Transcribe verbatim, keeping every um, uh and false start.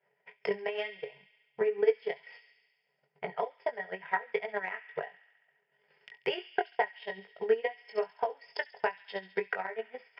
demanding, religious, and ultimately hard to interact with. These perceptions lead us to a host of questions regarding his